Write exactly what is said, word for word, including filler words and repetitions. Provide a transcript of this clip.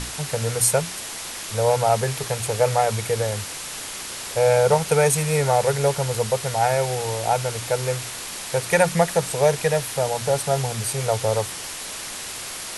كان يوم السبت، اللي هو ما قابلته كان شغال معايا قبل كده يعني. آه رحت بقى يا سيدي مع الراجل اللي هو كان مظبطني معاه، وقعدنا نتكلم. كانت كده في مكتب صغير كده في منطقة اسمها المهندسين، لو تعرف.